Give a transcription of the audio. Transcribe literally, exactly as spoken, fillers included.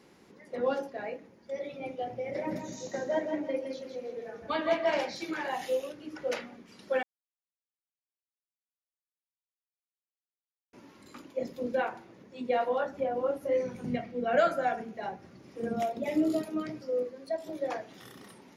Se vols caic? Ser reina d'Anglaterra i casar amb l'Iglesia celebra. Molt bé, que així m'agrada, que vulguis tornar. I esposar. I llavors, llavors, seré una família poderosa, de veritat. Però hi ha el meu germà, tu, on s'ha posat?